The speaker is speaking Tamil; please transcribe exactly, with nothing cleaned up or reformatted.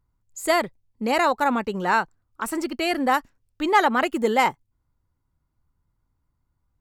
சார், நேரா உக்கார மாட்டீங்களா? அசைஞ்சுகிட்டே இருந்தா பின்னால மறைக்குதுல்ல.